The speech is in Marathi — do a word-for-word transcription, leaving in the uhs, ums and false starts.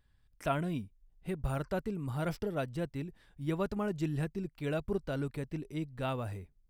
ताणई हे भारतातील महाराष्ट्र राज्यातील यवतमाळ जिल्ह्यातील केळापूर तालुक्यातील एक गाव आहे.